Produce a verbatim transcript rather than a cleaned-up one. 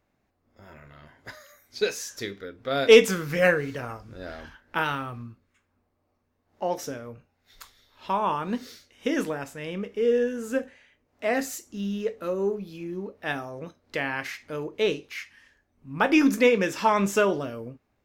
I don't know. Just stupid, but it's very dumb. Yeah. Um. Also, Han, his last name is S E O U L dash O H. My dude's name is Han Solo.